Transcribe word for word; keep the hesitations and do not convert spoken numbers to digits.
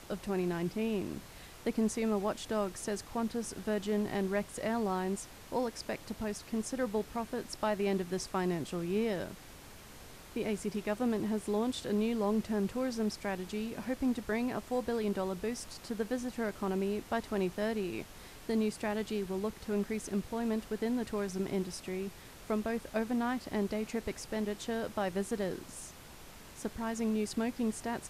of twenty nineteen. The consumer watchdog says Qantas, Virgin and Rex Airlines all expect to post considerable profits by the end of this financial year. The A C T government has launched a new long-term tourism strategy hoping to bring a four billion dollars boost to the visitor economy by twenty thirty. The new strategy will look to increase employment within the tourism industry from both overnight and day trip expenditure by visitors. Surprising new smoking stats